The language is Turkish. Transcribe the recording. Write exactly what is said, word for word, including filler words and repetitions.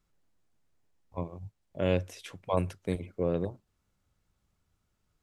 Aa, evet, çok mantıklıymış bu arada.